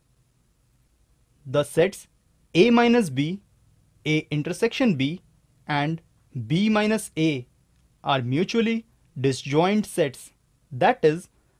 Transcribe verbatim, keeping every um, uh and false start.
The sets A minus B, A intersection B and B minus A are mutually disjoint sets. That is,